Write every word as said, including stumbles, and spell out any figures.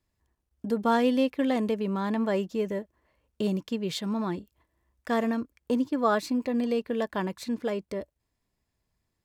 ദുബായിലേക്കുള്ള എൻറെ വിമാനം വൈകിയത് എനിക്ക് വിഷമമായി , കാരണം എനിക്ക് വാഷിംഗ്ടണിലേക്കുള്ള കണക്ഷൻ ഫ്ലൈറ്റ്